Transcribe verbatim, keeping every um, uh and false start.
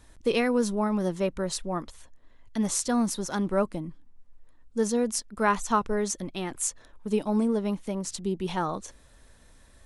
The air was warm with a vaporous warmth, and the stillness was unbroken. Lizards, grasshoppers, and ants were the only living things to be beheld.